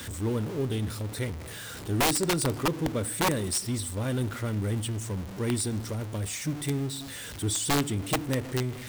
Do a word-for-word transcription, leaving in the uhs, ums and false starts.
of law and order in Gauteng. The residents are crippled by fear as these violent crime ranging from brazen drive-by shootings to a surge in kidnapping